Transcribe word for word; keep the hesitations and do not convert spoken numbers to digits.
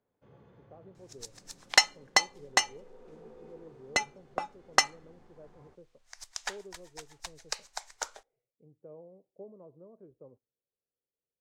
Estava em poder, Santos reelegeu, e não se reelegeu, enquanto a economia não estiver com recessão. Todas as vezes sem recessão. Então, como nós não acreditamos